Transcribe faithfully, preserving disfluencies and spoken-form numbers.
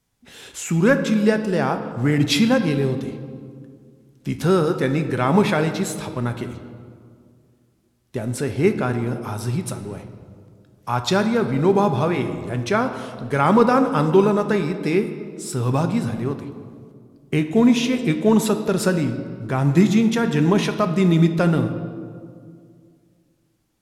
सुरत जिल्ह्यातल्या वेडछीला गेले होते. तिथं त्यांनी ग्रामशाळेची स्थापना केली. त्यांचं हे कार्य आजही चालू आहे. आचार्य विनोबा भावे यांच्या ग्रामदान आंदोलनातही ते सहभागी झाले होते. एकोणीसशे एकोणसत्तर साली गांधीजींच्या जन्मशताब्दी निमित्तानं